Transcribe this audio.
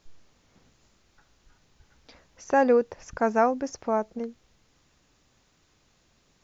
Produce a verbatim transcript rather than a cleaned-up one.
салют сказал бесплатный